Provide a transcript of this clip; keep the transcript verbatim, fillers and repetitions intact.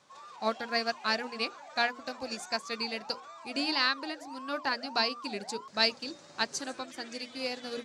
Auto driver അരുണിനെ Kazhakkoottam police കസ്റ്റഡിയിലെടുത്തു. ഇടിയിൽ ambulance മുന്നോട്ടാഞ്ഞു ബൈക്കിലിടിച്ചു. ബൈക്കിൽ അച്ഛനൊപ്പം സഞ്ചരിക്കുകയായിരുന്ന ഒരു